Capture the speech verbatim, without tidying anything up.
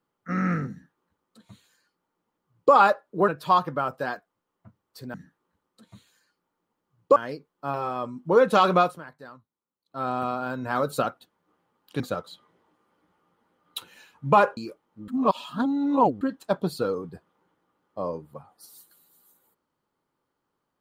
Mm. But we're going to talk about that tonight. But um, we're going to talk about SmackDown uh, and how it sucked. It sucks. But the hundredth episode of